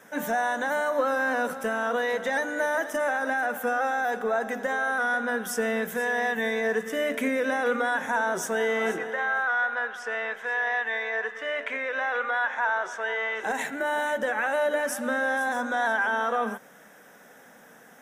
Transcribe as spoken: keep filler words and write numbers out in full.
فانا واختار جنة الافاق واقدام بسيف يرتكي للمحاصيل بسيف يرتكي للمحاصيل. احمد على اسمه ما عرف